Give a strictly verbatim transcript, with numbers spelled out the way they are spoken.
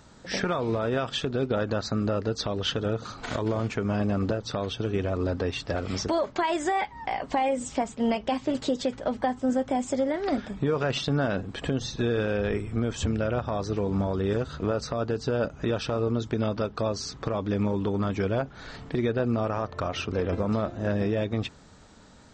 Şükür Allah, yaxşıdır, qaydasındadır, çalışırıq. Allahın köməyi ilə də çalışırıq irəlilədə işlərimizi. Bu payıza, payız fəslində qəfil keçid ovqatınıza təsir eləmədi? Yox, əksinə, bütün e, mövsümlərə hazır olmalıyıq və sadəcə yaşadığımız binada qaz problemi olduğuna görə bir qədər narahat qarşılayırıq. Amma e, yəqin ki,